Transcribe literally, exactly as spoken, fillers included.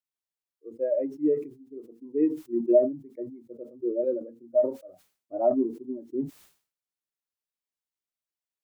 O sea, ahí sí hay que decir, o sea, tú ves literalmente que alguien está tratando de darle la vuelta a un carro para pararlo después de un accidente.